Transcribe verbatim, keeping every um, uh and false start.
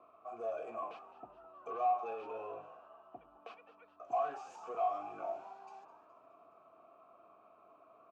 the, you know, the rock label, the artist is put on, you know,